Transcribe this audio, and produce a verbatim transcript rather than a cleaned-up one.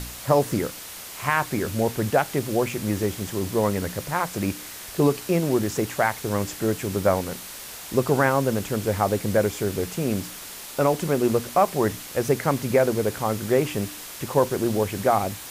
healthier, happier, more productive worship musicians who are growing in the capacity to look inward as they track their own spiritual development, look around them in terms of how they can better serve their teams, and ultimately look upward as they come together with a congregation to corporately worship God